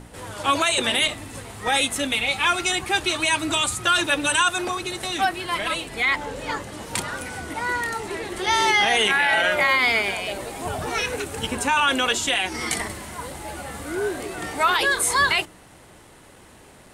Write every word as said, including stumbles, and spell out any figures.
Oh, wait a minute. Wait a minute. How are we going to cook it? We haven't got a stove, we haven't got an oven. What are we going to do? What have you like? Ready? Yeah. There you go. Okay. You can tell I'm not a chef. Right.